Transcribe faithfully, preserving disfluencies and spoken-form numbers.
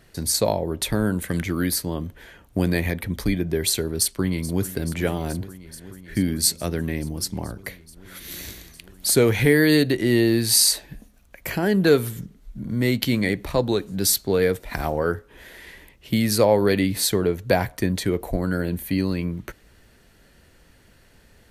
and Saul returned from Jerusalem when they had completed their service, bringing with them John, whose other name was Mark. So Herod is kind of making a public display of power. He's already sort of backed into a corner and feeling